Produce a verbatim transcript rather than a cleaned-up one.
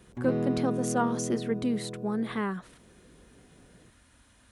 Cook until the sauce is reduced one half.